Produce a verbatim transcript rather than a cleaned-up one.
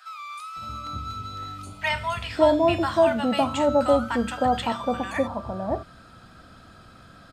প্ৰেমৰ দিশত বিবাহৰ বাবে যোগ্য পাত্ৰ পাত্ৰীসকলৰ